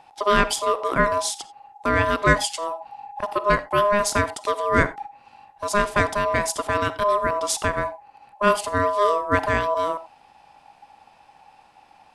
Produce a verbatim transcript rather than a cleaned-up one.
To be absolutely honest, though I had lost you, I could not bring myself to give you up, as I felt I must if I let anyone discover, most of all you, what I knew.